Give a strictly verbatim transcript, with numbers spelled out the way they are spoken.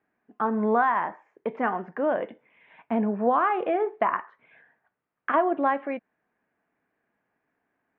unless it sounds good. And why is that? I would like for you